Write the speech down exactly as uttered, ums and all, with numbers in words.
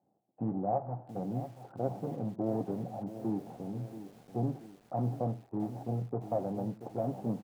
Die Lavaflächen treffen im Boden am Pilzen und an von Pilzen befallenen Pflanzen